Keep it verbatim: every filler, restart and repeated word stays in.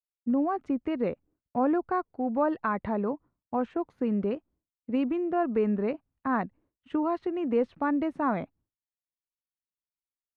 ᱱᱚᱣᱟ ᱪᱤᱛᱟᱹᱨ ᱨᱮ ᱚᱞᱚᱠᱟ ᱠᱩᱵᱚᱞ ᱟᱴᱷᱟᱞᱳ, ᱚᱥᱳᱠ ᱥᱤᱱᱰᱮ, ᱨᱚᱵᱤᱱᱫᱚᱨᱚ ᱵᱮᱱᱫᱨᱮ ᱟᱨ ᱥᱩᱦᱟᱥᱤᱱᱤ ᱫᱮᱥᱯᱟᱱᱰᱮ ᱥᱟᱣ ᱮ